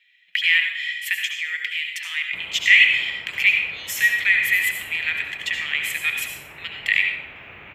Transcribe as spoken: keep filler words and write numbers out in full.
p m Central European Time each day. Booking also closes on the eleventh of July, so that's Monday.